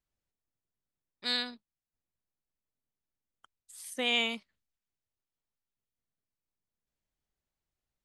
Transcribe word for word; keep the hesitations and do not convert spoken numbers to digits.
Mm, sí.